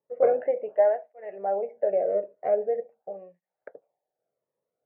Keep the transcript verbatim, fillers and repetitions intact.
fueron criticadas por el mago historiador Albert Un.